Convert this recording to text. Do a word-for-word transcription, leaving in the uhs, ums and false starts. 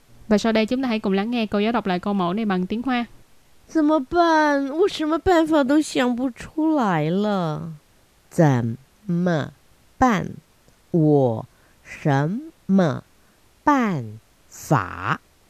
Và sau đây chúng ta hãy cùng lắng nghe cô giáo đọc lại câu mẫu này bằng tiếng Hoa. 怎么办？我什么办法都想不出来了。怎么办？我什么办法